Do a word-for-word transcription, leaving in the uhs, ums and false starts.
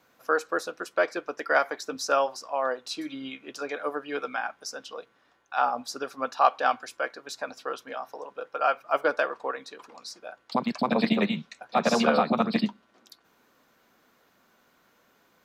first-person perspective, but the graphics themselves are a two D. It's like an overview of the map, essentially. Um, so they're from a top-down perspective, which kind of throws me off a little bit. But I've I've got that recording too, if you want to see that. Okay, so